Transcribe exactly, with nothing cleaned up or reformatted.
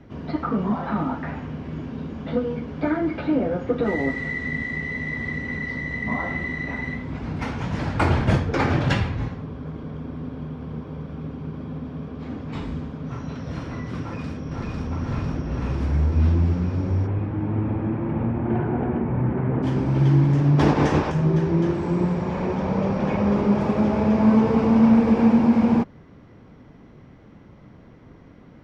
to Queen's Park. Please stand clear of the doors.